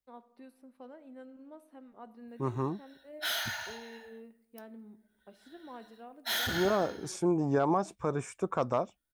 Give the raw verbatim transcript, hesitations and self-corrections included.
atlıyorsun falan, inanılmaz hem Hı adrenalinli hı. hem de e, yani aşırı maceralı güzel bir Ya şey oluyor. şimdi yamaç paraşütü kadar